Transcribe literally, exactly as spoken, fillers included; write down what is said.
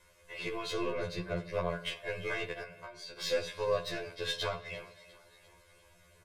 He was a lunatic at large and made an unsuccessful attempt to stop him.